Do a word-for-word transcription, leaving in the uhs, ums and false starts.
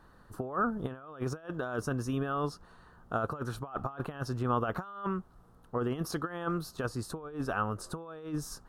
before, you know, like I said, uh, send us emails, uh, collectorspot podcast at gmail dot com, or the Instagrams, Jesse's Toys, Alan's Toys,